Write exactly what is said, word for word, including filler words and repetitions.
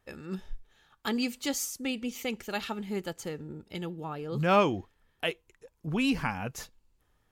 term, and you've just made me think that I haven't heard that term in a while. No, I, we had